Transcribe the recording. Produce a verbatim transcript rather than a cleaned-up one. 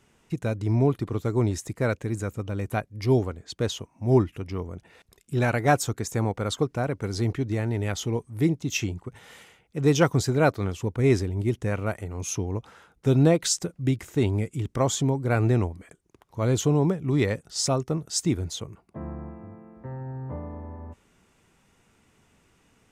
di molti protagonisti caratterizzata dall'età giovane, spesso molto giovane. Il ragazzo che stiamo per ascoltare, per esempio, di anni ne ha solo venticinque ed è già considerato nel suo paese, l'Inghilterra, e non solo, the next big thing, il prossimo grande nome. Qual è il suo nome? Lui è Sultan Stevenson.